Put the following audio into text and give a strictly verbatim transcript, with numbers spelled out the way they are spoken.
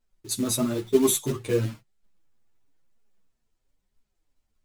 بس مثلا هيطلبوا سكور كام؟